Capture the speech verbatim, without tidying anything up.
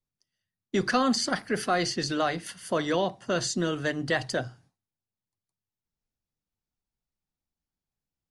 You can't sacrifice his life for your personal vendetta.